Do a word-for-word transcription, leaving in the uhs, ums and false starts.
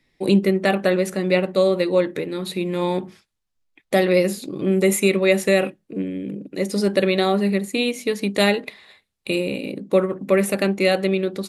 intentar tal vez cambiar todo de golpe, ¿no? Sino tal vez mm, decir voy a hacer mm, estos determinados ejercicios y tal, eh, por, por esta cantidad de minutos